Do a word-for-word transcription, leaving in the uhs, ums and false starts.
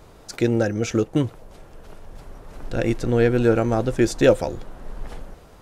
Ganske nærme slutten. Det er ikke noe jeg vil gjøre med det første i hvert fall.